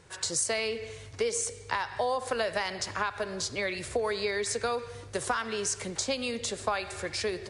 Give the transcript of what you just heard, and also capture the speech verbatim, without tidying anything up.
To say this uh, awful event happened nearly four years ago. The families continue to fight for truth.